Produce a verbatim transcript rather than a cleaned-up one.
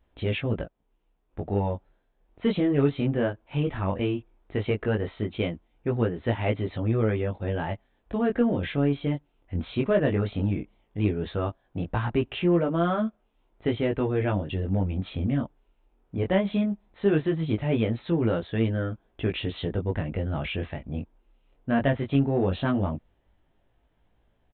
接受的。不过之前流行的黑桃 A 这些歌的事件，又或者是孩子从幼儿园回来都会跟我说一些很奇怪的流行语，例如说你 barbecue 了吗？这些都会让我觉得莫名其妙，也担心是不是自己太严肃了，所以呢就迟迟都不敢跟老师反映。那但是经过我上网